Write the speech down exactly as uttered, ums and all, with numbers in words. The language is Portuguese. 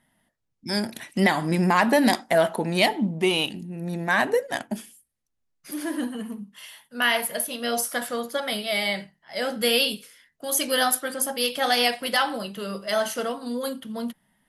Hum, não, mimada não. Ela comia bem. Mimada não. Mas, assim, meus cachorros também. É, eu dei com segurança porque eu sabia que ela ia cuidar muito. Eu- ela chorou muito, muito.